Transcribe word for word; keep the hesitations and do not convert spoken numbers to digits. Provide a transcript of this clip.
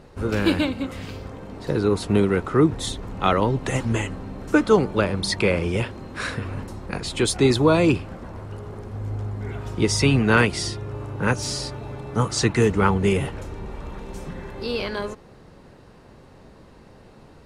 There. Says us new recruits are all dead men. But don't let him scare you. That's just his way. You seem nice. That's not so good round here. Eating us.